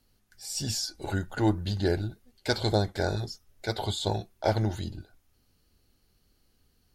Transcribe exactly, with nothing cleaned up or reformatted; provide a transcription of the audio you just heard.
six rue Claude Bigel, quatre-vingt-quinze, quatre cents Arnouville